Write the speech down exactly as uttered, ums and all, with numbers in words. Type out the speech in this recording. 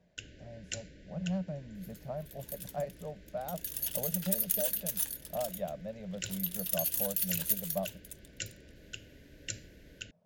I was like, what happened? Did time fly by so fast? I wasn't paying attention. Uh, yeah, many of us, we drift off course and then we think about